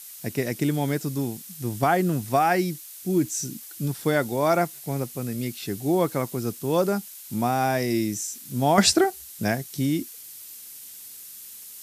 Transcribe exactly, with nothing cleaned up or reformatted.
Aquele momento do, do vai, não vai, putz, não foi agora, por conta da pandemia que chegou, aquela coisa toda, mas mostra, né, que